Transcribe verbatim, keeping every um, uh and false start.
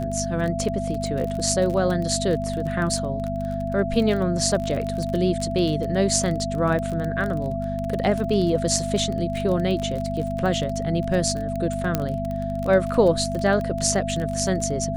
Her antipathy to it was so well understood through the household. Her opinion on the subject was believed to be that no scent derived from an animal could ever be of a sufficiently pure nature to give pleasure to any person of good family, where of course the delicate perception of the senses have